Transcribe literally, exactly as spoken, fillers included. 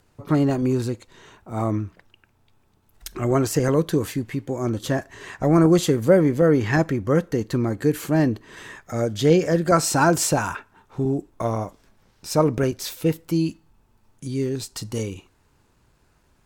playing that music. Um, I want to say hello to a few people on the chat. I want to wish a very, very happy birthday to my good friend, uh, J. Edgar Salsa, who uh, celebrates fifty years today.